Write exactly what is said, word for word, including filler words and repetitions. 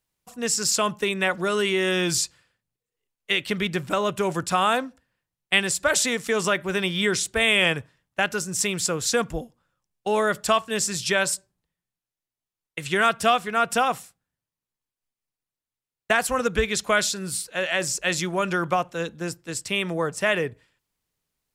toughness is something that really is, it can be developed over time. And especially it feels like within a year span, that doesn't seem so simple. Or if toughness is just, if you're not tough, you're not tough. That's one of the biggest questions as as you wonder about the this this team and where it's headed.